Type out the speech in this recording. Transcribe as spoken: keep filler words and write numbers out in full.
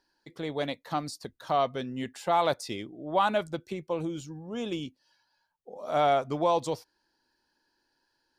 particularly when it comes to carbon neutrality. One of the people who's really uh, the world's